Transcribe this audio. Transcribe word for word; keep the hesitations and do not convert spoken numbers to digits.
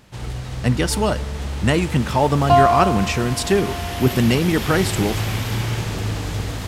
And guess what? Now you can call them on your auto insurance too with the Name Your Price tool.